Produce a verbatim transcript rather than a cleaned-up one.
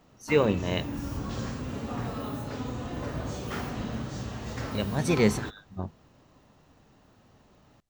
強いね。いや、マジでさ、